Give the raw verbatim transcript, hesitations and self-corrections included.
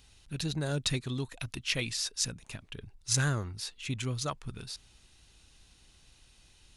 "Let us now take a look at the chase," said the captain. "Zounds, she draws up with us."